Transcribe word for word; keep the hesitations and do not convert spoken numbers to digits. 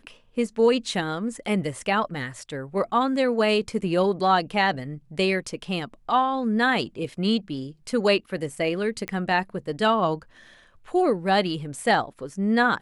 his boy chums, and the Scoutmaster were on their way to the old log cabin, there to camp all night if need be, to wait for the sailor to come back with the dog. Poor Ruddy himself was not